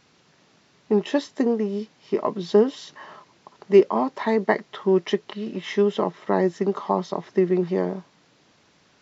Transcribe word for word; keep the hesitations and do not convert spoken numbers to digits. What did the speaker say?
interestingly he observes they all tie back to tricky issues of rising cost of living here